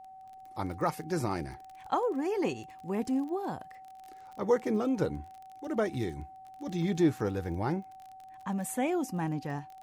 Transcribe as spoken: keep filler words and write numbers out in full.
I'm a graphic designer. Oh, really? Where do you work? I work in London. What about you? What do you do for a living, Wang? I'm a sales manager.